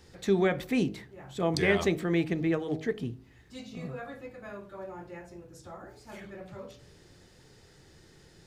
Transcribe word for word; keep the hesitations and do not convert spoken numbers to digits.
two webbed feet. Yeah. So yeah. dancing for me can be a little tricky. Did you ever think about going on Dancing with the Stars? Have you been approached?